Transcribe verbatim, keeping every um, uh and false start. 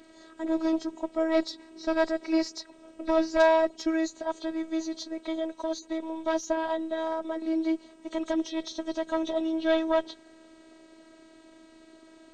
and we're going to cooperate so that at least those uh, tourists, after they visit the Kenyan coast, the Mombasa and uh, Malindi, they can come to Taveta County and enjoy what